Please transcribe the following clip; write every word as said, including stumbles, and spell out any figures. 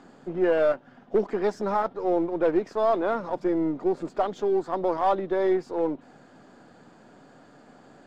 hier hochgerissen hat und unterwegs war, ne? Auf den großen Stuntshows, Hamburg Harley Days und